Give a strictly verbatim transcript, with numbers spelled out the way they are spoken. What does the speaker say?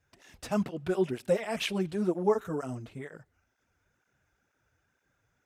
Temple builders, they actually do the work around here.